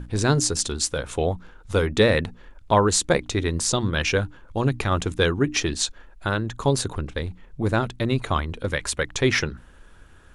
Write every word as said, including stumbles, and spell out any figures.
His ancestors, therefore, though dead, are respected in some measure on account of their riches and, consequently, without any kind of expectation.